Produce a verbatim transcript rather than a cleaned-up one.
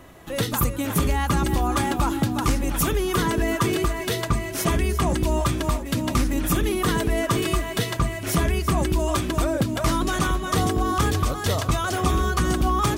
Sticking together forever. Give it to me, my baby. Cherry Coco. Give it to me, my baby. Cherry Coco. Come on, I'm the one. You're the one I want.